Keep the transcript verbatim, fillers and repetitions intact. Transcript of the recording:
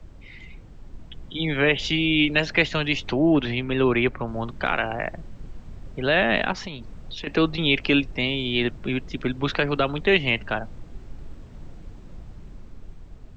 Investe nessa questão de estudos e melhoria para o mundo, cara. É, ele é assim, você ter o dinheiro que ele tem e ele, e, tipo, ele busca ajudar muita gente, cara.